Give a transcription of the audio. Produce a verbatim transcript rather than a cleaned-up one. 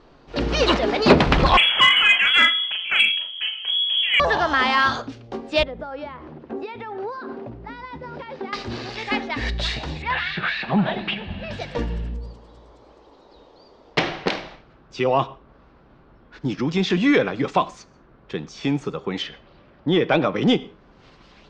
干什么你？这干嘛呀？接着奏乐，接着舞，来来，从开始，从开始，别来。什么毛病？齐王，你如今是越来越放肆，朕亲赐的婚事，你也胆敢违逆？